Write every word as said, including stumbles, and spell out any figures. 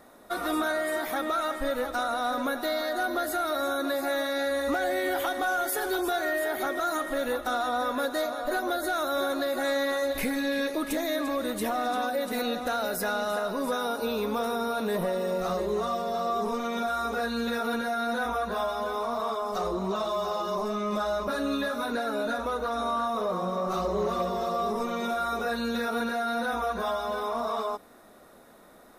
मरहबा फिर आमदे रमजान है, मरहबा सद मरहबा फिर आमदे रमजान है। खिल उठे मुरझाए दिल ताजा हुआ ईमान है। अल्लाहुम्मा बल्लिगना रमज़ान, अल्लाहुम्मा बल्लिगना रमज़ान, अल्लाहुम्मा बल्लिगना रमज़ान।